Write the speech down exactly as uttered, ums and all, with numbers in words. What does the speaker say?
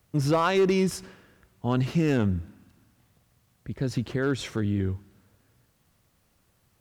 anxieties on Him because He cares for you.